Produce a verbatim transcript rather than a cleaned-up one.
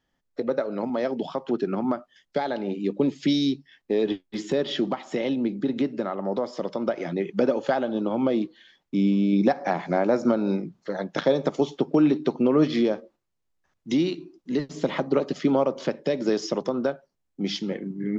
بداوا ان هم ياخدوا خطوه ان هم فعلا يكون في ريسيرش وبحث علمي كبير جدا على موضوع السرطان ده. يعني بداوا فعلا ان هم ي... ي... لا احنا لازم، تخيل انت في وسط كل التكنولوجيا دي لسه لحد دلوقتي في مرض فتاك زي السرطان ده مش م...